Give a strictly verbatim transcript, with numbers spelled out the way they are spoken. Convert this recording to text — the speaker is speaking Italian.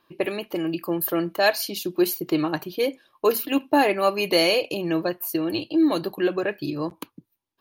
permettano di confrontarsi su queste tematiche o sviluppare nuove idee e innovazioni in modo collaborativo.